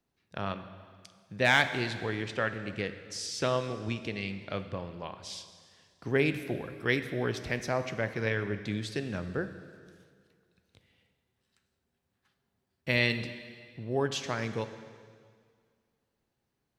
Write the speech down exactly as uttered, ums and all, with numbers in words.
Um, that is where you're starting to get some weakening of bone loss. Grade four. Grade four is tensile trabeculae reduced in number. And Ward's triangle